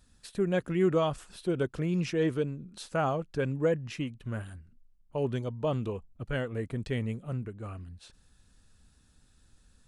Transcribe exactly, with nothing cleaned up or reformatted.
To Nekhludoff stood a clean-shaven, stout, and red-cheeked man, holding a bundle apparently containing undergarments.